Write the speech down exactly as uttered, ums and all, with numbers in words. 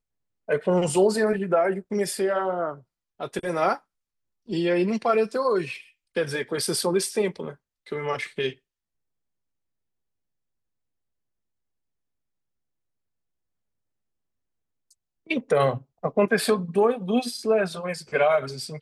Aí com uns onze anos de idade eu comecei a, a treinar e aí não parei até hoje. Quer dizer, com exceção desse tempo, né? Que eu me machuquei. Então, aconteceu dois, duas lesões graves, assim,